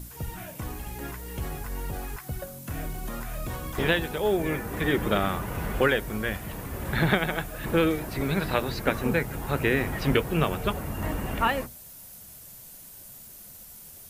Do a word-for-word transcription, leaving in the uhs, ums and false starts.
인사해주세요. 오, 오늘 되게 예쁘다. 원래 예쁜데. 지금 행사 다섯 시까지인데 급하게 지금 몇 분 남았죠? 아예